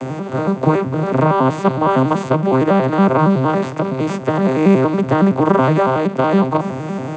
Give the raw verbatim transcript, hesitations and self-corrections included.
Kuin raassa maailmassa muiden enää rangaista mistään, ei oo mitään niinku raja-aitaa, jonka